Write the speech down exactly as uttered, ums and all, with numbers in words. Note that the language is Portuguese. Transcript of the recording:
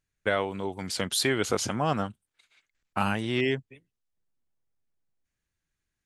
Para o novo Missão Impossível essa semana. Aí